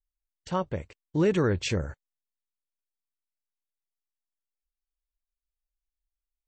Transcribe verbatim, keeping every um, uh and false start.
Literature.